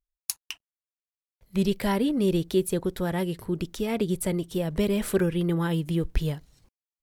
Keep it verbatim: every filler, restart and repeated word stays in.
Thirikari nĩ ĩrĩkĩtie gũtwara gĩkundi kĩa arigitani kĩa mbere bũrũri-inĩ wa Ethiopia.